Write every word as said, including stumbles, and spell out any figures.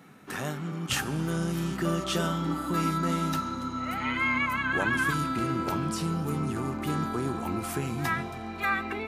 弹出了一个张惠妹，王妃变王静，温柔变回王妃。